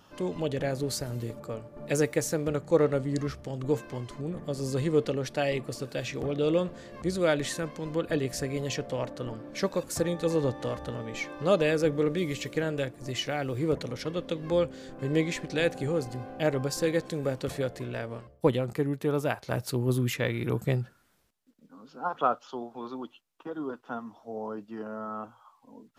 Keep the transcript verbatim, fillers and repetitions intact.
magyarázó szándékkal. Ezekkel szemben a koronavírus pont gov pont hu-n, azaz a hivatalos tájékoztatási oldalon vizuális szempontból elég szegényes a tartalom. Sokak szerint az adattartalom is. Na de ezekből a mégiscsak rendelkezésre álló hivatalos adatokból, hogy mégis mit lehet kihozni? Erről beszélgettünk Bátorfi Attilával. Hogyan kerültél az Átlátszóhoz újságíróként? Az Átlátszóhoz úgy kerültem, hogy